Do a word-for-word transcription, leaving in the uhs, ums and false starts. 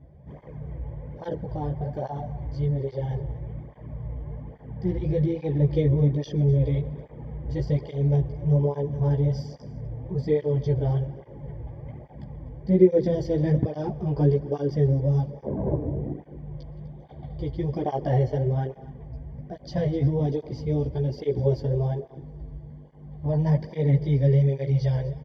हर पुकार पर कहा, जी मेरी जान। तेरी गली के लगे हुए दुश्मन मेरे, जैसे कि अहमद, नुमान, हारिस, उज़ैर और जिब्रान। तेरी वजह से लड़ पड़ा अंकल इकबाल से दो बार कि क्यों कराता है सलमान। अच्छा ही हुआ जो किसी और का नसीब हुआ सलमान, वरना अटके रहती गले में मेरी जान।